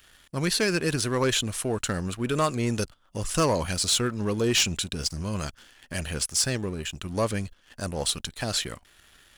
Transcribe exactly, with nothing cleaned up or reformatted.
When we say that it is a relation of four terms, we do not mean that Othello has a certain relation to Desdemona, and has the same relation to Loving, and also to Cassio.